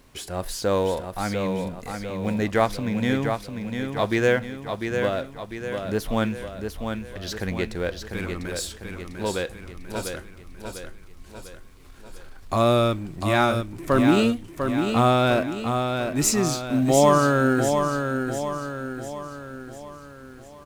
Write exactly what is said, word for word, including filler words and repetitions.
stuff. So stuff, I mean, so, I mean, so, when they drop something when new, drop something new, I'll be there. New, I'll be there. But I'll be there. But this one, but this one, I just couldn't get to it. Just couldn't get to it. Couldn't get to it. A little bit. A little bit. A little bit. Um. Yeah. Um, for yeah, me. For yeah, me. Uh. Uh. This is uh, more. More. More.